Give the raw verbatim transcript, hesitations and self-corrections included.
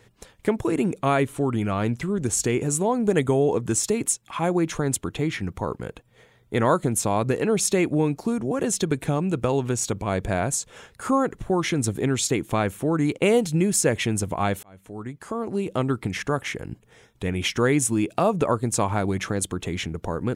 Completing I forty-nine through the state has long been a goal of the state's Highway Transportation Department. In Arkansas, the interstate will include what is to become the Bella Vista Bypass, current portions of Interstate five forty, and new sections of I five forty currently under construction. Danny Straisley of the Arkansas Highway Transportation Department